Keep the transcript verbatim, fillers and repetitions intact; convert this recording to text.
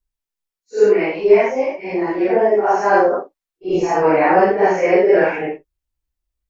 Sumergíase en la niebla del pasado y saboreaba el placer de los recuerdos.